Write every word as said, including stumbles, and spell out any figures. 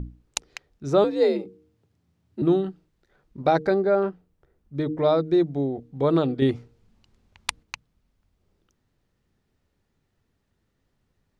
Janvier nu bakanga be kula be bu bonande.